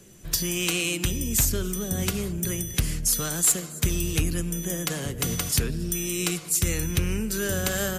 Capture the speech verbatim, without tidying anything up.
நீ சொல்வாய் என்றேன் சுவாசத்தில் இருந்ததாக சொல்லி சென்றார்.